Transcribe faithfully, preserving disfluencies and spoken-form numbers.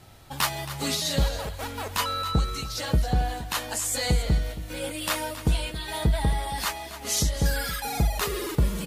We should with each other. I said video game lover. We should.